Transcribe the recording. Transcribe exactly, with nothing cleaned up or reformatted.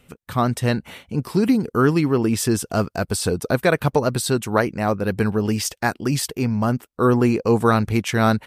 content, including early releases of episodes. I've got a couple episodes right now that have been released at least a month early over on Patreon.